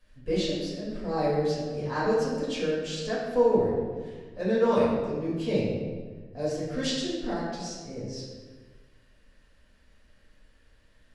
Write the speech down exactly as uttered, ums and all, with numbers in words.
Bishops and priors and the abbots of the church stepped forward and anoint the new king, as the Christian practice is.